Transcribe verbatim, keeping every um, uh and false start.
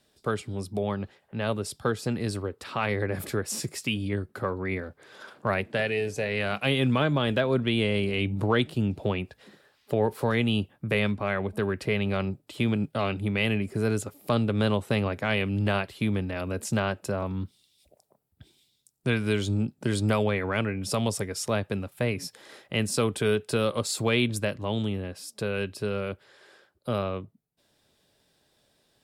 person was born, and now this person is retired after a sixty-year career, right? That is a, uh, I, in my mind, that would be a, a breaking point for for any vampire with their retaining on human on humanity, because that is a fundamental thing. Like, I am not human now. That's not, um, there, there's there's no way around it. It's almost like a slap in the face. And so to to assuage that loneliness, to to uh.